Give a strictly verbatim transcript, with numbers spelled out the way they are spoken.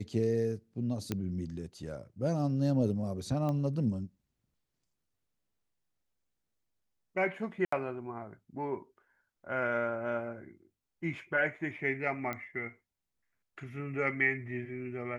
Memleket bu nasıl bir millet ya? Ben anlayamadım abi. Sen anladın mı? Ben çok iyi anladım abi. Bu eee, iş belki de şeyden başlıyor. Kızını dövmeyen dizini döver